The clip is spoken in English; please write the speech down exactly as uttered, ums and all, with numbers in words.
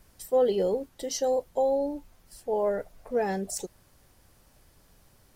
Folio to show all four Grand Slams.